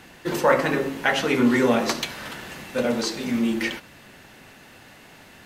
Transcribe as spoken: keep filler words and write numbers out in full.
Before I kind of actually even realized that I was unique.